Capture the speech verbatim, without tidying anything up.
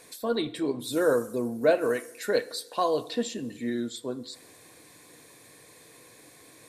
It's funny to observe the rhetoric tricks politicians use when